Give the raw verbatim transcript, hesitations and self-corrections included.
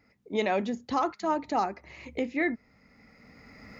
You know, just talk, talk, talk. If you're